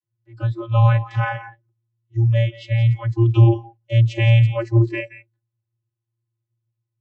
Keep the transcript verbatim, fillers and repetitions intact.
Because you're low and tired, you may change what you do and change what you think.